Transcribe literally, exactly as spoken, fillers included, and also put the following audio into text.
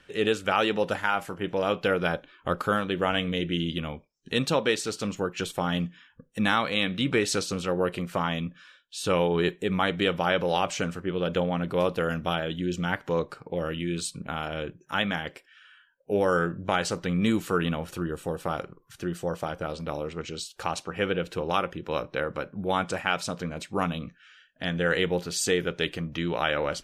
it is valuable to have for people out there that are currently running maybe, you know, Intel-based systems work just fine. Now A M D-based systems are working fine. So it, it might be a viable option for people that don't want to go out there and buy a used MacBook or a used uh, iMac, or buy something new for, you know, three or four, five, three, four, five thousand dollars, which is cost prohibitive to a lot of people out there, but want to have something that's running and they're able to say that they can do iOS